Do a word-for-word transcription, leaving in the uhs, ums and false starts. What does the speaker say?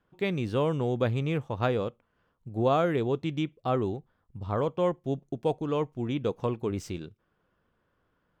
তেওঁলোকে নিজৰ নৌবাহিনীৰ সহায়ত গোৱাৰ ৰেৱতী দ্বীপ আৰু ভাৰতৰ পূব উপকূলৰ পুৰী দখল কৰিছিল।